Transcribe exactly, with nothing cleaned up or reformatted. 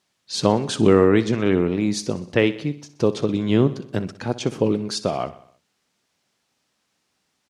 Songs were originally released on "Take It", "Totally Nude", and "Catch a Falling Star".